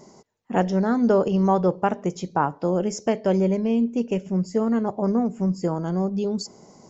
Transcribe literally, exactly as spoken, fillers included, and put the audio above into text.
Ragionando in modo partecipato rispetto agli elementi che funzionano o non funzionano di un sistema.